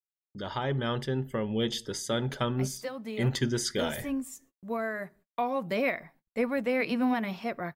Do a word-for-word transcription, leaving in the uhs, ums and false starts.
The high mountain from which the sun comes into the sky. Those things were all there. They were there even when I hit rock